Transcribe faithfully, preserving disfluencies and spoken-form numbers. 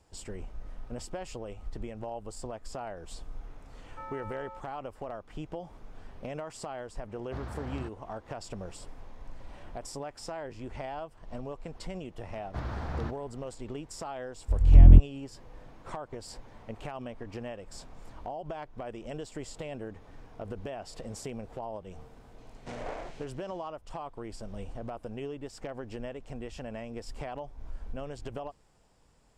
industry, and especially to be involved with Select Sires. We are very proud of what our people and our sires have delivered for you, our customers. At Select Sires, you have and will continue to have the world's most elite sires for calving ease, carcass, and cowmaker genetics, all backed by the industry standard of the best in semen quality. There's been a lot of talk recently about the newly discovered genetic condition in Angus cattle known as developmental